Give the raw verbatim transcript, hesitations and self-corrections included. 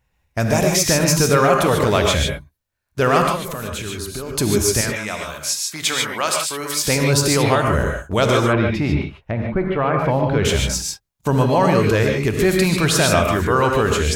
And that extends to their outdoor collection. Their outdoor furniture is built to withstand the elements, featuring rust-proof stainless steel hardware, weather-ready teak, and quick-dry foam cushions. For Memorial Day, get fifteen percent off your Burrow purchase.